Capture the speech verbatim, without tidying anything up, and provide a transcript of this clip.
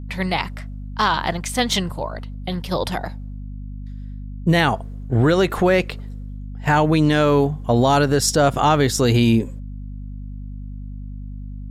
her neck, uh, an extension cord, and killed her. Now, really quick, how we know a lot of this stuff, obviously he